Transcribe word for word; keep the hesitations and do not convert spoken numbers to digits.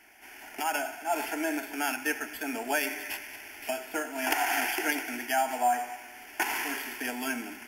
Not a, not a tremendous amount of difference in the weight, but certainly a lot more strength in the Galvalite versus the aluminum.